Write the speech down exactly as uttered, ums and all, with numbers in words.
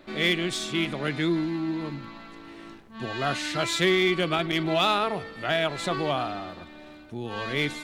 et de cidre doux, pour la chasser de ma mémoire vers le savoir, pour